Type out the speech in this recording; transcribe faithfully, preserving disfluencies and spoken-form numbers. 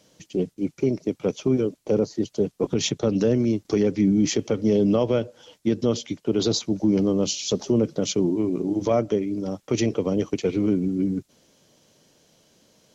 i pięknie pracują. Teraz jeszcze w okresie pandemii pojawiły się pewnie nowe jednostki, które zasługują na nasz szacunek, naszą uwagę i na podziękowanie chociażby